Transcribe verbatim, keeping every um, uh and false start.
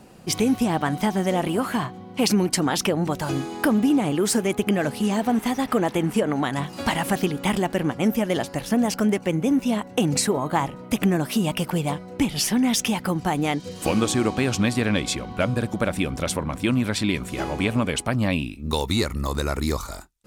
Asistencia avanzada de La Rioja es mucho más que un botón. Combina el uso de tecnología avanzada con atención humana para facilitar la permanencia de las personas con dependencia en su hogar. Tecnología que cuida, personas que acompañan. Fondos Europeos Next Generation, Plan de Recuperación, Transformación y Resiliencia, Gobierno de España y Gobierno de La Rioja.